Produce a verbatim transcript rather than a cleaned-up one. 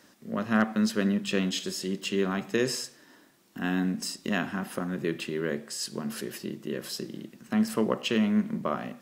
what happens when you change the C G like this. And yeah, have fun with your T Rex one fifty D F C. Thanks for watching. Bye.